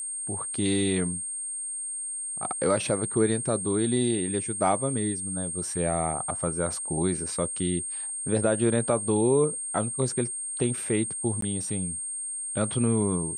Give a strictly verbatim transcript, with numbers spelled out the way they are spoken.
porque ah, eu achava que o orientador ele, ele ajudava mesmo, né, você a, a fazer as coisas, só que, na verdade, o orientador, a única coisa que ele tem feito por mim, assim, tanto no,